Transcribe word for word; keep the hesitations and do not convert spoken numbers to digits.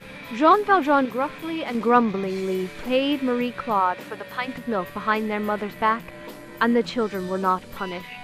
Jean Valjean gruffly and grumblingly paid Marie Claude for the pint of milk behind their mother's back, and the children were not punished.